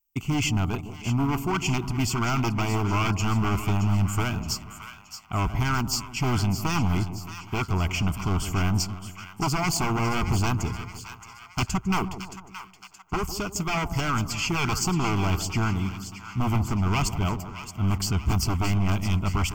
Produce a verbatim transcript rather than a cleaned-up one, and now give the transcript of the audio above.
vacation of it, and we were fortunate to be surrounded by a large number of family and friends. Our parents' chosen family, their collection of close friends, was also well represented. I took note. Both sets of our parents shared a similar life's journey, moving from the Rust Belt, a mix of Pennsylvania and upper